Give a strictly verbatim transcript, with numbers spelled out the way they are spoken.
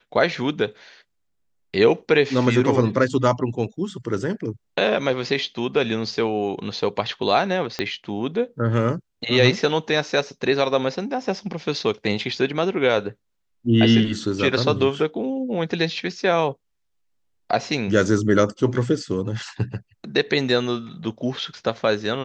Com ajuda. Eu Não, mas eu tô falando prefiro. para estudar para um concurso, por exemplo? É, mas você estuda ali no seu, no seu particular, né? Você estuda. Aham, E aí aham. você não tem acesso, três horas da manhã, você não tem acesso a um professor, que tem gente que estuda de madrugada. Aí você Isso, tira sua exatamente. dúvida com uma inteligência artificial. Assim, E às vezes melhor do que o professor, né? dependendo do curso que você está fazendo.